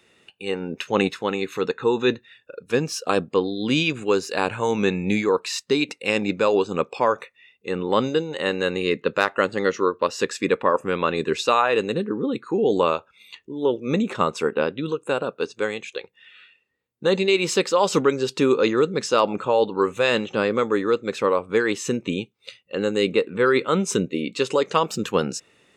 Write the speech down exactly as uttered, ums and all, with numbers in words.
in twenty twenty for the COVID. Vince, I believe, was at home in New York State. Andy Bell was in a park in London, and then the, the background singers were about six feet apart from him on either side, and they did a really cool uh, little mini concert. Uh, do look that up. It's very interesting. nineteen eighty-six also brings us to a Eurythmics album called Revenge. Now, you remember Eurythmics start off very synthy, and then they get very unsynthy, just like Thompson Twins.